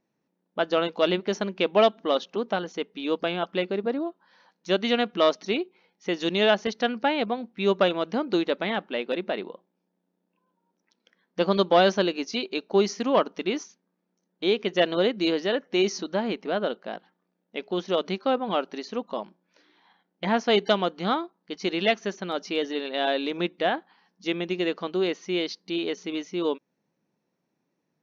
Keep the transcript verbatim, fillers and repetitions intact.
बा जड़े क्वालिफिकेशन केवल प्लस टू ताले से पीओ पाई अप्लाई करि परिबो जदि जड़े प्लस थ्री से जूनियर असिस्टेंट पाई एवं पीओ पाई मध्य दुईटा पाई अप्लाई करि परिबो। देखो बयस लिखी इक्कीस रु अड़तीस एक जनवरी दुई हजार तेईस सुधा होता दरकार इक्कीस रु अधिक और अड़तीस रु कम। यह सहित किसी रिलैक्सेशन अच्छी एज लिमिटा जमीक देखो एससी एसटी एससीबीसी